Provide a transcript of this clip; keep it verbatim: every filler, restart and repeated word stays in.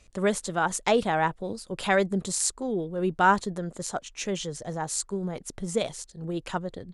The rest of us ate our apples or carried them to school, where we bartered them for such treasures as our schoolmates possessed and we coveted.